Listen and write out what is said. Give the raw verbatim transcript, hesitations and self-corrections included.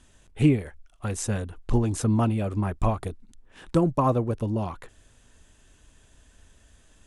"Here," I said, pulling some money out of my pocket. "Don't bother with the lock."